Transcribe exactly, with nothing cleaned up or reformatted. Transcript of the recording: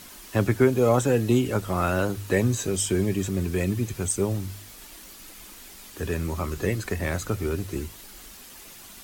Han begyndte også at le og græde, danse og synge ligesom en vanvittig person. Da den muhammedanske hersker hørte det,